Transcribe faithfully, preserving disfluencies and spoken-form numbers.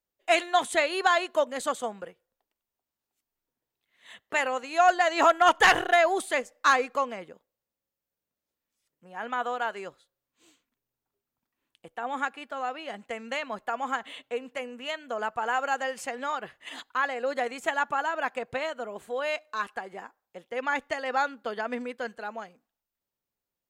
Él no se iba a ir con esos hombres. Pero Dios le dijo, no te rehúses a ir con ellos. Mi alma adora a Dios. Estamos aquí todavía, entendemos, estamos entendiendo la palabra del Señor. Aleluya. Y dice la palabra que Pedro fue hasta allá. El tema es te levanto, ya mismito entramos ahí.